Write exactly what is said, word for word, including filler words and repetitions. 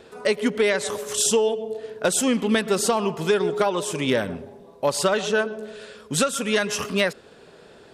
é que o P S reforçou a sua implementação no poder local açoriano, ou seja, os açorianos reconhecem